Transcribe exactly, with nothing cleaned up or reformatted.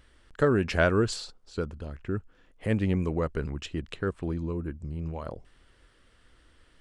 "Courage, Hatteras," said the doctor, handing him the weapon which he had carefully loaded meanwhile.